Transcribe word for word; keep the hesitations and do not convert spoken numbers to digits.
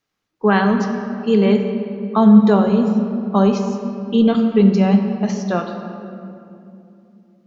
Gweld, gilydd, ond doedd, oes, un o'ch ffrindiau, ystod.